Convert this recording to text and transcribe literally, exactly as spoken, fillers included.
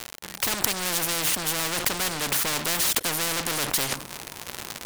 Camping reservations are recommended for best availability.